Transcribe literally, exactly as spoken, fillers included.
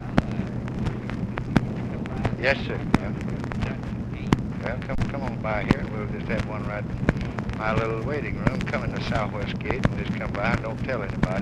Yes, sir. Yeah. Well, come, come on by here. We'll just have one right in my little waiting room. Come in the southwest gate and just come by and don't tell anybody.